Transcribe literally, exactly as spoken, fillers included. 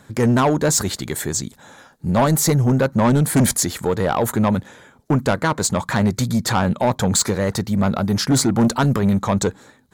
Genau das Richtige für Sie. neunzehnhundertneunundfünfzig wurde er aufgenommen, und da gab es noch keine digitalen Ortungsgeräte, die man an den Schlüsselbund anbringen konnte.